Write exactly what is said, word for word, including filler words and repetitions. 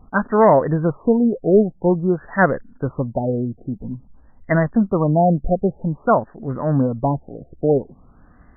After all, it is a silly, old fogyish habit, this of diary-keeping, and I think the renowned Pepys himself was only a bachelor spoiled.